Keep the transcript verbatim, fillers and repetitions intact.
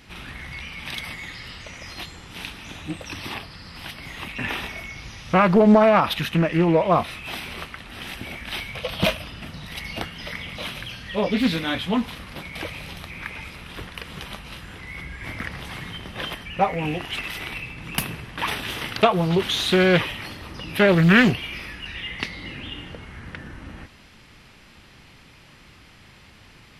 I go on my ass just to make you lot laugh. Oh, this is a nice one. That one looks. That one looks uh, fairly new.